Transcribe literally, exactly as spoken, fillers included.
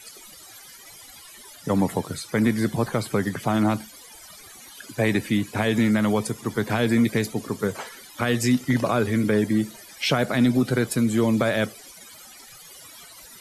Homofokus. Wenn dir diese Podcast-Folge gefallen hat, Pay the Fee, teile sie in deiner WhatsApp-Gruppe, teile sie in die Facebook-Gruppe, teile sie überall hin, Baby. Schreib eine gute Rezension bei App.